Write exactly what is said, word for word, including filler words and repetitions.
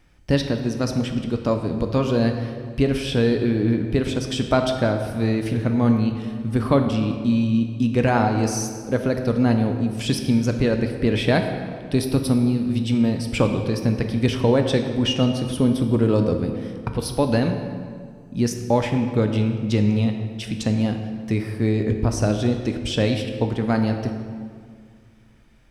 Też każdy z Was musi być gotowy, bo to, że pierwszy, pierwsza skrzypaczka w filharmonii wychodzi i, i gra, jest reflektor na nią i wszystkim zapiera dech w piersiach, to jest to, co my widzimy z przodu. To jest ten taki wierzchołeczek błyszczący w słońcu góry lodowej. A pod spodem jest osiem godzin dziennie ćwiczenia tych pasaży, tych przejść, ogrywania tych